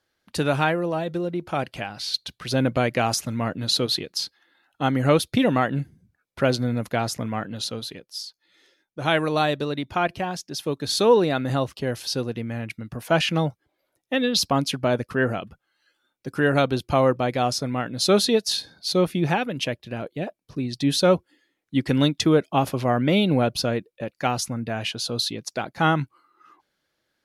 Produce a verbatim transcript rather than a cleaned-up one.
to the High Reliability Podcast, presented by Goslin Martin Associates. I'm your host, Peter Martin, president of Goslin Martin Associates. The High Reliability Podcast is focused solely on the healthcare facility management professional, and it is sponsored by the Career Hub. The Career Hub is powered by Goslin Martin Associates, so if you haven't checked it out yet, please do so. You can link to it off of our main website at goslin dash associates dot com,